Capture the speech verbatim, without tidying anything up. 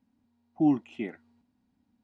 Pulchir